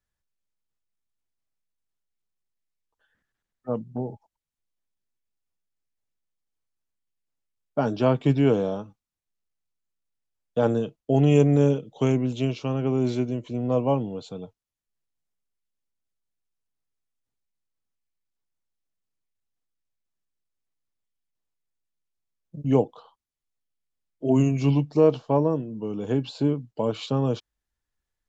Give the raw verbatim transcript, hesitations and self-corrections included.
Ya bu bence hak ediyor ya. Yani onun yerine koyabileceğin şu ana kadar izlediğin filmler var mı mesela? Yok. Oyunculuklar falan böyle hepsi baştan aşağı.